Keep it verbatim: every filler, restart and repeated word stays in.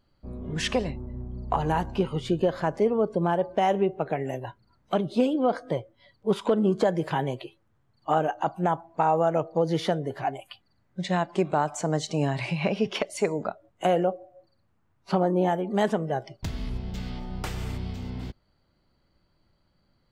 मुश्किल है। औलाद की खुशी के खातिर वो तुम्हारे पैर भी पकड़ लेगा और यही वक्त है उसको नीचा दिखाने की और अपना पावर और पोजीशन दिखाने की। मुझे आपकी बात समझ नहीं आ रही है, ये कैसे होगा? ए लो, समझ नहीं आ रही, मैं समझाती।